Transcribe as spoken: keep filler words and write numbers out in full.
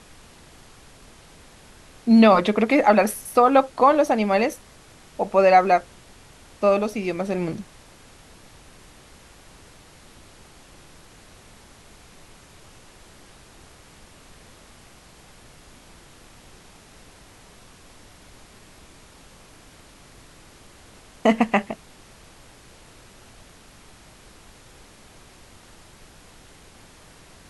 No, yo creo que hablar solo con los animales o poder hablar todos los idiomas del mundo.